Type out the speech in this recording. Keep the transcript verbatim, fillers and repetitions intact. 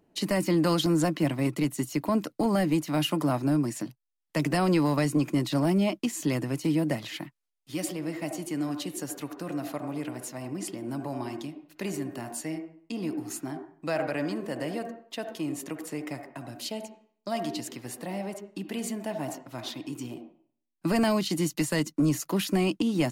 Читатель должен за первые тридцать секунд уловить вашу главную мысль. Тогда у него возникнет желание исследовать ее дальше. Если вы хотите научиться структурно формулировать свои мысли на бумаге, в презентации или устно, Барбара Минта дает четкие инструкции, как обобщать, логически выстраивать и презентовать ваши идеи. Вы научитесь писать нескучные и ясные